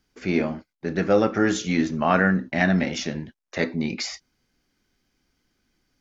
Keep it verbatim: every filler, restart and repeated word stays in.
feel, the developers used modern animation techniques.